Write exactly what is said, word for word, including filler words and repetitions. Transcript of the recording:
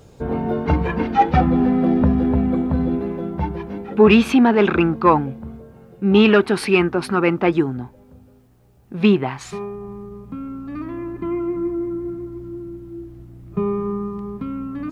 Purísima del Rincón, mil ochocientos noventa y uno. Vidas.